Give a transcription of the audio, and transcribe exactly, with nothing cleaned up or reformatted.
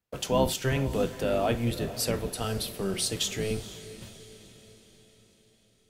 a twelve string, but uh, I've used it several times for six string.